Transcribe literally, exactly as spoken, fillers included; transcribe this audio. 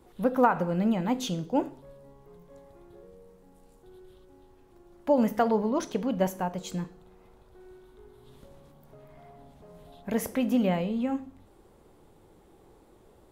Выкладываю на нее начинку. Полной столовой ложки будет достаточно. Распределяю ее.